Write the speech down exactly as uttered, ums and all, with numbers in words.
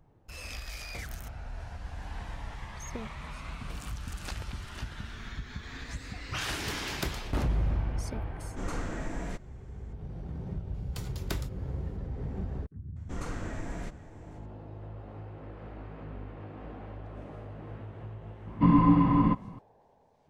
So. Six.